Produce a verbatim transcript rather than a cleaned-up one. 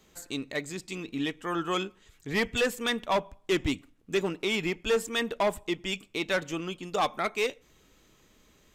in existing electoral roll, replacement of epic। দেখুন এই replacement of epic এটার জন্যই কিন্তু আপনাকে